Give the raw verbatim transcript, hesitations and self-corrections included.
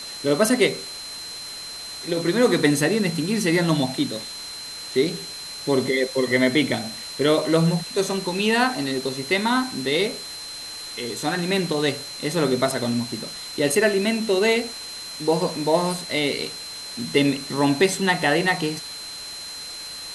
Lo que pasa es que lo primero que pensaría en extinguir serían los mosquitos, ¿sí? Porque, porque me pican. Pero los mosquitos son comida en el ecosistema de... eh, son alimento de. Eso es lo que pasa con el mosquito. Y al ser alimento de, vos, vos eh, te rompes una cadena que es